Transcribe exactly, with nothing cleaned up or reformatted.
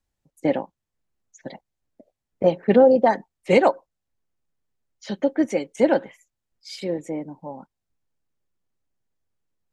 ゼロ。それ。で、フロリダゼロ。所得税ゼロです。州税の方は。